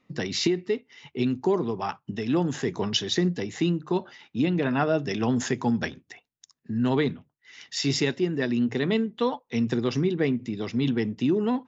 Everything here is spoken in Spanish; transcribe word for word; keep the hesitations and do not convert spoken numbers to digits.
y siete, en Córdoba del once coma sesenta y cinco y en Granada del once coma veinte. Noveno. Si se atiende al incremento, entre dos mil veinte y dos mil veintiuno